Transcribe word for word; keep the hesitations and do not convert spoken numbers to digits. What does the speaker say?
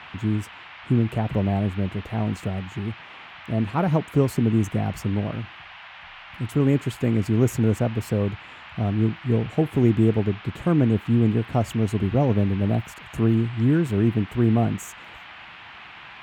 strategies, human capital management or talent strategy, and how to help fill some of these gaps and more. It's really interesting as you listen to this episode, um, you, you'll hopefully be able to determine if you and your customers will be relevant in the next three years or even three months.